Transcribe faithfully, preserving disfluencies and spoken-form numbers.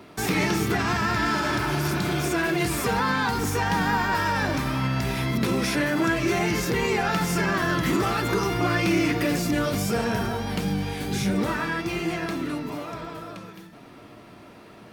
Желание